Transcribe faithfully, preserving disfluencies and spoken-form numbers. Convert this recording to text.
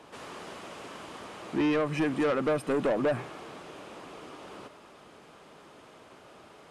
Vi har försökt göra det bästa utav det.